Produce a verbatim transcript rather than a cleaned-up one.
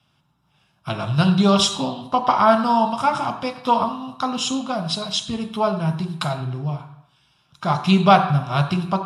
Alam ng Diyos kung papaano makakaapekto ang kalusugan sa spiritual nating kaluluwa. Kaakibat ng ating pag